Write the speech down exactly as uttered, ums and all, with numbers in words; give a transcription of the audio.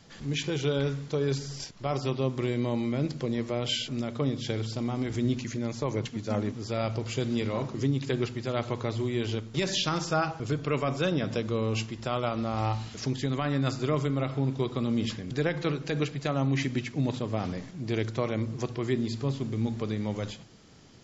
Myślę, że to jest bardzo dobry moment, ponieważ na koniec czerwca mamy wyniki finansowe szpitali za poprzedni rok. Wynik tego szpitala pokazuje, że jest szansa wyprowadzenia tego szpitala na funkcjonowanie na zdrowym rachunku ekonomicznym. Dyrektor tego szpitala musi być umocowany dyrektorem w odpowiedni sposób, by mógł podejmować